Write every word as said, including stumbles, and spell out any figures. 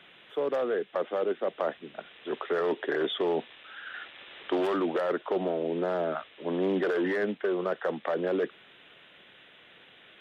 Es hora de pasar esa página. Yo creo que eso tuvo lugar como una un ingrediente de una campaña electoral